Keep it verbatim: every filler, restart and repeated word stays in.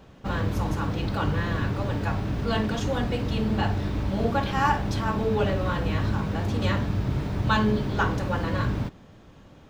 ประมาณ สองสาม อาทิตย์ก่อนหน้าก็เหมือนกับเพื่อนก็ชวนไปกินแบบหมูกระทะชาบูอะไรประมาณนี้ค่ะแล้วทีเนี้ยมันหลังจากวันนั้นอะ